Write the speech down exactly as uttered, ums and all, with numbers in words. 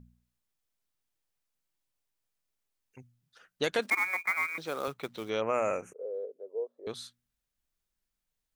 Ya que tú mencionado que estudiabas eh, negocios,